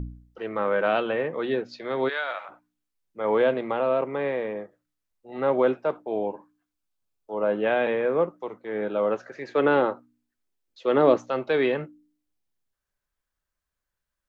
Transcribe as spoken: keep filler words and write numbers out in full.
Primaveral, ¿eh? Oye, sí me voy a, me voy a animar a darme una vuelta por, por allá, eh, Edward, porque la verdad es que sí suena, suena bastante bien.